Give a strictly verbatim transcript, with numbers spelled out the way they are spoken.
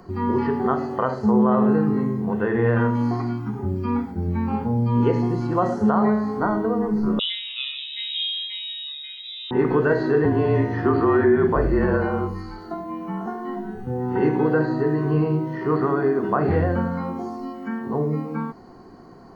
Учит нас прославленный мудрец. Если сил осталось на два взгляда, и куда сильнее чужой боец, и куда сильнее чужой боец, ну,